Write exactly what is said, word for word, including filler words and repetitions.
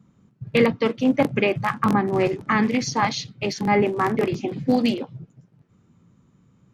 El actor que interpreta a Manuel André Sachs es un alemán de origen judío.